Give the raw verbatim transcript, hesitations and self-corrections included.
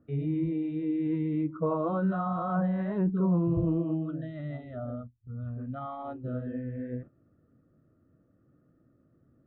खोला है तूने अपना दर।